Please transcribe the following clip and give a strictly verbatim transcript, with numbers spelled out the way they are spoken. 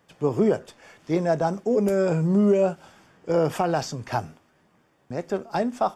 berührt, den er dann ohne Mühe äh, verlassen kann. Er hätte einfach